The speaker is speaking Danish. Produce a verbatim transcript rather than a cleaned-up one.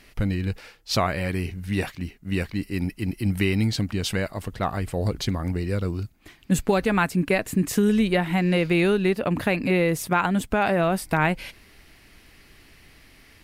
Pernille, så er det virkelig, virkelig en, en, en vending, som bliver svær at forklare i forhold til mange vælgere derude. Nu spurgte jeg Martin Geertsen tidligere, han øh, vævede lidt omkring øh, svaret. Nu spørger jeg også dig.